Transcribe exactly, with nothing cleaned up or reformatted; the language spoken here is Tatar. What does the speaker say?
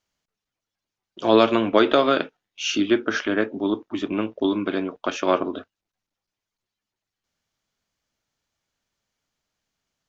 Аларның байтагы чиле-пешлерәк булып үземнең кулым белән юкка чыгарылды.